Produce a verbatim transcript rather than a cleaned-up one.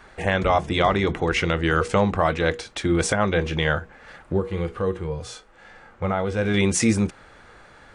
hand off the audio portion of your film project to a sound engineer working with Pro Tools. When I was editing season